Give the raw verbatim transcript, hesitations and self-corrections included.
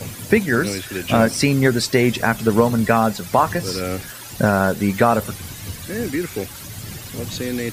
figures uh, seen near the stage after the Roman gods of Bacchus, but, uh, uh, the god of... Yeah, beautiful. Love seeing nature.